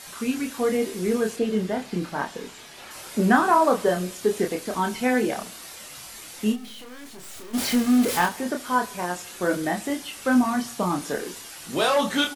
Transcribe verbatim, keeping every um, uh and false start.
pre-recorded real estate investing classes, not all of them specific to Ontario. Be sure to stay tuned after the podcast for a message from our sponsors. Well, good